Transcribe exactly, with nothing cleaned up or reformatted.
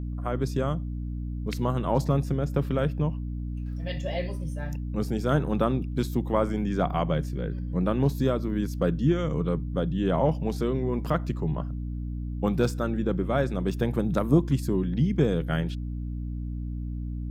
ein halbes Jahr. Musst machen, Auslandssemester vielleicht noch. Eventuell, muss nicht sein. Muss nicht sein. Und dann bist du quasi in dieser Arbeitswelt. Mhm. Und dann musst du ja, so wie jetzt bei dir oder bei dir ja auch, musst du irgendwo ein Praktikum machen. Und das dann wieder beweisen. Aber ich denke, wenn du da wirklich so Liebe reinsteckst,